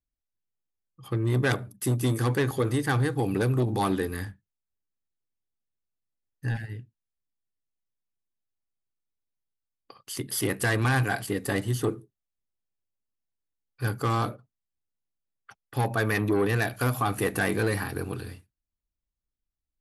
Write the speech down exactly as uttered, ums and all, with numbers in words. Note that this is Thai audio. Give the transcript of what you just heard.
คนนี้แบบจริงๆเขาเป็นคนที่ทำให้ผมเริ่มดูบอลเลยนะใช่เสียเสียใจมากอะเสียใจที่สุดแล้วก็พอไปแมนยูเนี่ยแหละก็ความเสียใจก็เลยหายไปหมดเลย